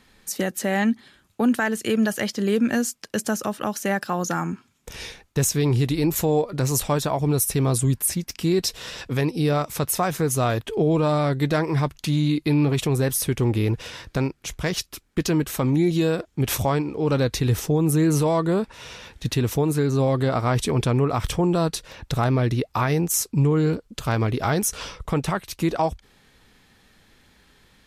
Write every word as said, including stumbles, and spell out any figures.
wir erzählen. Und weil es eben das echte Leben ist, ist das oft auch sehr grausam. Deswegen hier die Info, dass es heute auch um das Thema Suizid geht. Wenn ihr verzweifelt seid oder Gedanken habt, die in Richtung Selbsttötung gehen, dann sprecht bitte mit Familie, mit Freunden oder der Telefonseelsorge. Die Telefonseelsorge erreicht ihr unter null acht hundert, dreimal die eins, null, dreimal die eins. Kontakt geht auch